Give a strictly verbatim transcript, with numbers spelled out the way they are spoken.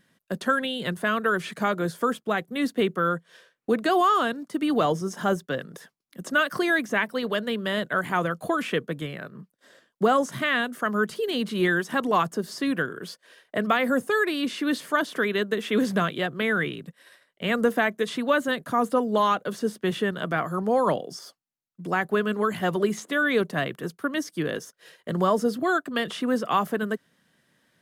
attorney and founder of Chicago's first black newspaper, would go on to be Wells's husband. It's not clear exactly when they met or how their courtship began. Wells had, from her teenage years, had lots of suitors, and by her thirties, she was frustrated that she was not yet married. And the fact that she wasn't caused a lot of suspicion about her morals. Black women were heavily stereotyped as promiscuous, and Wells's work meant she was often in the